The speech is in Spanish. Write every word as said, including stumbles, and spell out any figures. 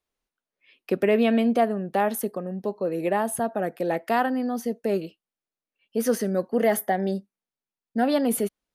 que previamente ha de untarse con un poco de grasa para que la carne no se pegue. Eso se me ocurre hasta a mí. No había necesidad